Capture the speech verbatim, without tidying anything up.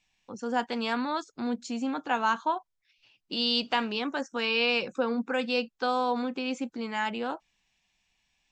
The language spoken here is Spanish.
O sea, teníamos muchísimo trabajo y también, pues, fue fue un proyecto multidisciplinario